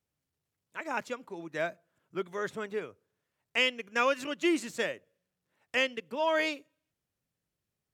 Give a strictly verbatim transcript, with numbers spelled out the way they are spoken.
I got you. I'm cool with that. Look at verse twenty-two. And now this is what Jesus said. And the glory